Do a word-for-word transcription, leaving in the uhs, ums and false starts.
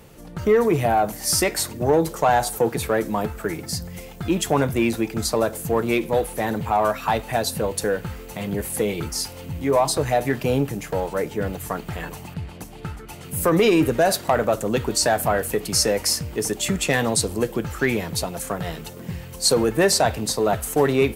Here we have six world-class Focusrite mic pre's. Each one of these we can select forty-eight volt phantom power, high-pass filter, and your fades. You also have your gain control right here on the front panel. For me, the best part about the Liquid Sapphire fifty-six is the two channels of liquid preamps on the front end. So with this I can select forty-eight